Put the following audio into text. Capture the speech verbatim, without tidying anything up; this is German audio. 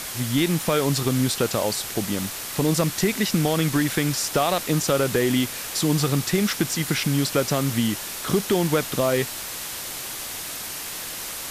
wie jeden Fall unsere Newsletter auszuprobieren. Von unserem täglichen Morning Briefing Startup Insider Daily zu unseren themenspezifischen Newslettern wie Krypto und Web drei,